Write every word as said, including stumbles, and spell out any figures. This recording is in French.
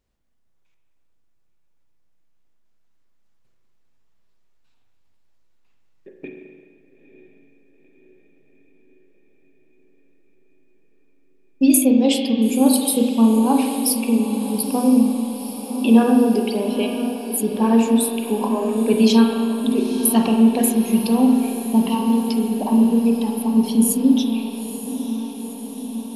Oui, c'est vrai, je te rejoins sur ce point-là. Je pense que le sport a énormément de bienfaits. C'est pas juste pour... euh, bah déjà, de- ça permet de passer du temps, ça permet d'améliorer ta forme physique,